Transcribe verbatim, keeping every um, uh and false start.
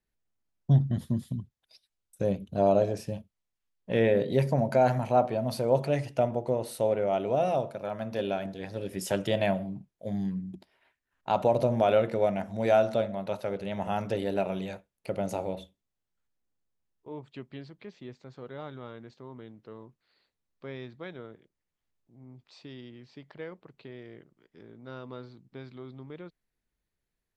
Sí, la verdad que sí. Eh, y es como cada vez más rápida. No sé, ¿vos crees que está un poco sobrevaluada o que realmente la inteligencia artificial tiene un, un aporta un valor que, bueno, es muy alto en contraste a lo que teníamos antes y es la realidad? ¿Qué pensás vos? Uf, yo pienso que sí está sobrevaluada en este momento. Pues bueno, mm, sí, sí creo porque eh, nada más ves los números.